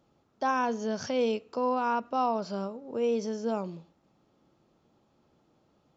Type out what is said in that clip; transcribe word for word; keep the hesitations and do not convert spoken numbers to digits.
Does he go about wisdom?